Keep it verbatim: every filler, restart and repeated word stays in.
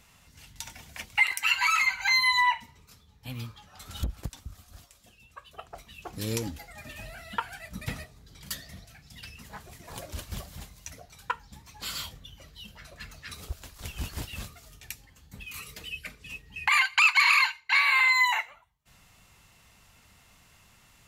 Hey, Bean. Bean.